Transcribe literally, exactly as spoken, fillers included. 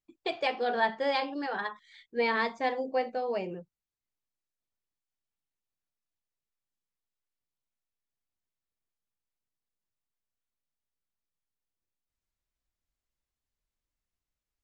¿Te acordaste de algo? Me vas a, me vas a echar un cuento bueno.